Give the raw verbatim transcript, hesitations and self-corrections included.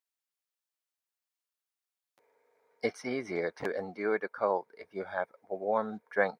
It's easier to endure the cold if you have a warm drink.